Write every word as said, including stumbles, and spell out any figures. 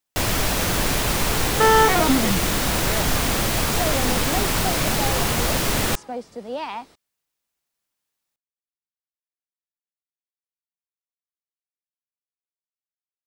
Exposed to the air.